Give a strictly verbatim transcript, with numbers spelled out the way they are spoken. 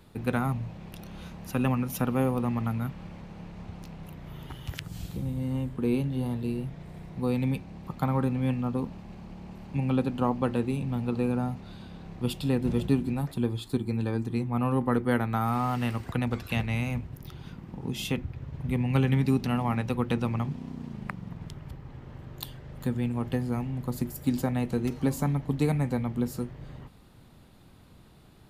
దగ్గర సర్లే మన సర్వైవ్ అవుదాం అన్నాగా. ఇప్పుడు ఏం చేయాలి? ఇంకో ఎనిమి పక్కన కూడా ఎనిమి ఉన్నాడు. ముంగలైతే డ్రాప్ పడ్డది. మంగళ దగ్గర వెస్ట్ లేదు. వెస్ట్ దొరికిందా? చలో వెస్ట్ దొరికింది లెవెల్ త్రీ. మనోడు పడిపోయాడన్నా, నేను ఒక్కనే బతికానే. ఓ షెట్. ఓకే ముంగల్ ఎనిమిది దిగుతున్నాడు, వాడైతే కొట్టేద్దాం మనం. ఓకే వీని కొట్టేద్దాం. ఒక సిక్స్ కిల్స్ అన్న అవుతుంది. ప్లస్ అన్న కొద్దిగానే అవుతుంది అన్న ప్లస్.